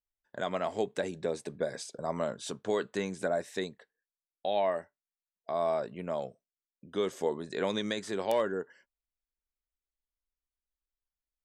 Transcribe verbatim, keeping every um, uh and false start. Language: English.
And I'm going to hope that he does the best. And I'm going to support things that I think are, uh, you know, good for him. It only makes it harder